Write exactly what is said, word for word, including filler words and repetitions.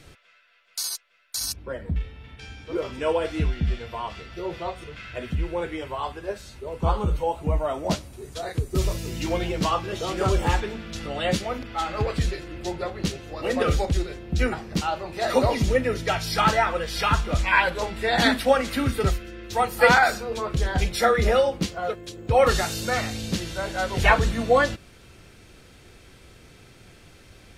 Brandon, you have no idea what you get involved in. Don't talk to me. And if you want to be involved in this, I'm going to talk whoever I want. Exactly. If you want to get involved in this, don't you know what happened to the last one? I know what you did. You broke that window. Windows. Dude, I don't care. Cookie's don't. windows got shot out with a shotgun. I don't care. two twenty-twos to the front face. I do not care. In Cherry Hill, uh, the daughter got smashed. Exactly. Is that what you want?